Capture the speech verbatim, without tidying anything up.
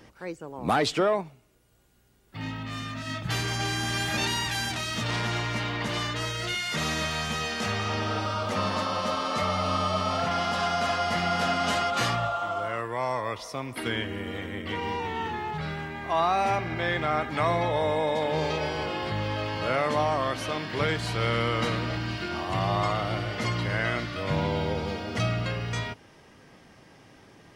Praise the Lord. Maestro? There are some things I may not know. There are some places I can't go.